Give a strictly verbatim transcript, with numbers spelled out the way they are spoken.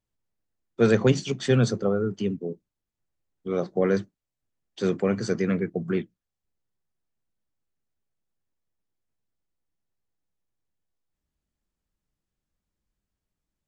Pues dejó instrucciones a través del tiempo, las cuales se supone que se tienen que cumplir.